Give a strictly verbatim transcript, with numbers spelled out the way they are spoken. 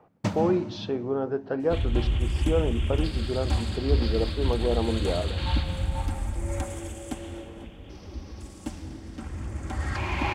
Poi segue una dettagliata descrizione di Parigi durante il periodo della Prima Guerra Mondiale.